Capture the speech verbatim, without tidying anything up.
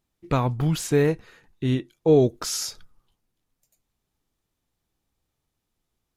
par Bousset et Hawkes.